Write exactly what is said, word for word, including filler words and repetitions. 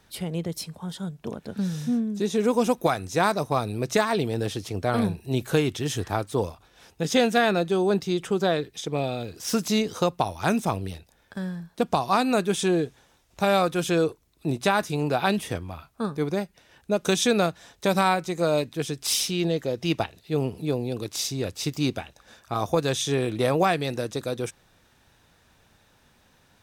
权利的情况是很多的。嗯，就是如果说管家的话，你们家里面的事情当然你可以指使他做、嗯、那现在呢就问题出在什么司机和保安方面。嗯，这保安呢就是他要就是你家庭的安全嘛，嗯，对不对？那可是呢叫他这个就是漆那个地板，用用用个漆啊漆地板啊，或者是连外面的这个就是